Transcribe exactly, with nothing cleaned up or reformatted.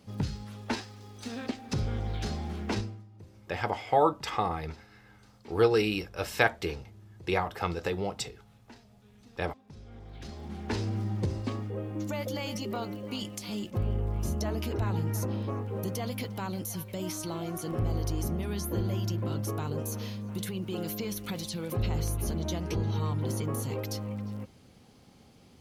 They have a hard time really affecting the outcome that they want to. They have a Red Ladybug beat tape. Delicate balance. The delicate balance of bass lines and melodies mirrors the ladybug's balance between being a fierce predator of pests and a gentle, harmless insect.